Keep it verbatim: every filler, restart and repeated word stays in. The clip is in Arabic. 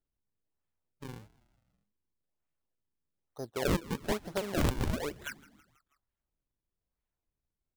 كنت بقول كنت بتكلم عن ايه؟